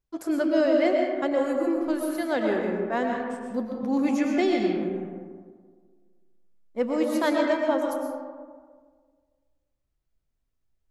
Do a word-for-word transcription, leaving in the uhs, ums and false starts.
altında böyle hani uygun bir pozisyon arıyorum. Ben bu, bu hücum değil mi? E bu üç saniyeden fazla